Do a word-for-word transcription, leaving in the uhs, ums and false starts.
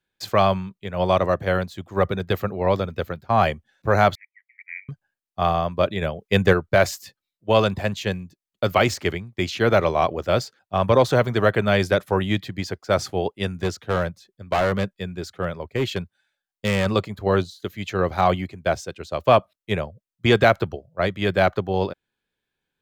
from, you know, a lot of our parents who grew up in a different world and a different time. Perhaps, um, but, you know, in their best, well-intentioned advice giving, they share that a lot with us. Um, but also having to recognize that for you to be successful in this current environment, in this current location, and looking towards the future of how you can best set yourself up, you know, be adaptable, right? Be adaptable